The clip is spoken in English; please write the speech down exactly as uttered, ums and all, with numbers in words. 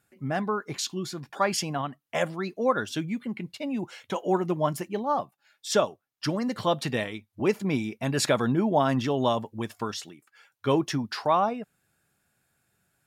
member exclusive pricing on every order, so you can continue to order the ones that you love. So join the club today with me and discover new wines you'll love with First Leaf. Go to try